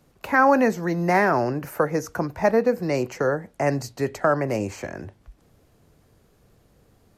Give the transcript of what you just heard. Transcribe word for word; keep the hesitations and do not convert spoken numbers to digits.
Cowan is renowned for his competitive nature and determination.